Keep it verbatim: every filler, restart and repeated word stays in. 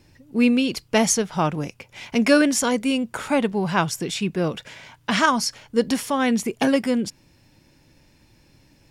We meet Bess of Hardwick and go inside the incredible house that she built, a house that defines the elegance